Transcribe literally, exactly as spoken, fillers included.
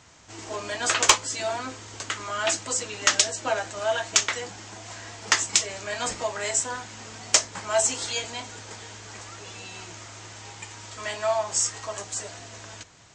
con menos corrupción, más posibilidades para toda la gente, este, menos pobreza, más higiene y menos corrupción.